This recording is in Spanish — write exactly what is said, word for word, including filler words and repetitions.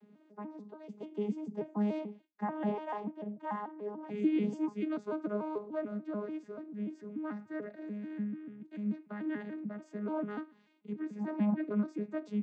Tuviste que hiciste fue carrera intercambio. Sí, sí, sí, nosotros, bueno, yo hice, hice un máster en, en España, en Barcelona, y precisamente conocí a esta chica.